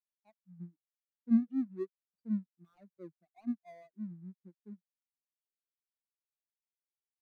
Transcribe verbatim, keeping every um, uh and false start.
at vi egentlig ikke sådan meget bryder sig om, og egentlig kan se